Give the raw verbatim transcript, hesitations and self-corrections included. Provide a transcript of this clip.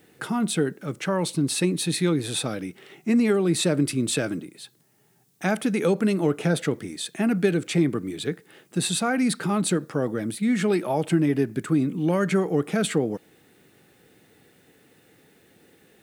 concert of Charleston's Saint Cecilia Society in the early seventeen seventies. After the opening orchestral piece and a bit of chamber music, the Society's concert programs usually alternated between larger orchestral work